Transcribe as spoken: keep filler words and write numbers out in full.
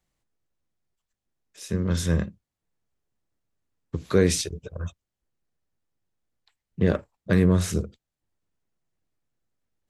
すいません。うっかりしちゃった。いや、あります。